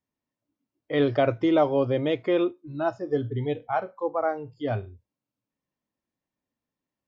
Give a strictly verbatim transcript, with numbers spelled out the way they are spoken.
El cartílago de Meckel nace del primer arco branquial.